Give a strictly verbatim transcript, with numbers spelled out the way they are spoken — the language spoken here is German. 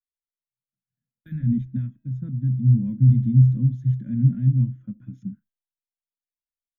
Wenn er nicht nachbessert, wird ihm morgen die Dienstaufsicht einen Einlauf verpassen.